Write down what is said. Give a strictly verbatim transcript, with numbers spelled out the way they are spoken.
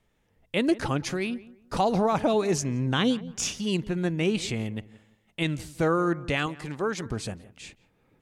In the country, Colorado is nineteenth in the nation in third down conversion percentage.